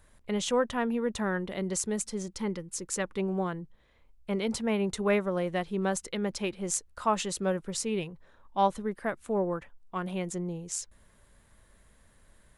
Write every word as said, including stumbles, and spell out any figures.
In a short time he returned, and dismissed his attendants excepting one, and intimating to Waverley that he must imitate his cautious mode of proceeding, all three crept forward on hands and knees.